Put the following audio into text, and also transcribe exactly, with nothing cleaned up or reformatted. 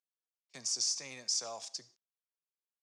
can sustain itself to